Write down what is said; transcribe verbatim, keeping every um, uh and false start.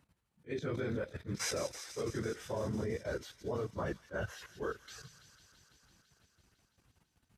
Beethoven himself spoke of it fondly as one of my best works.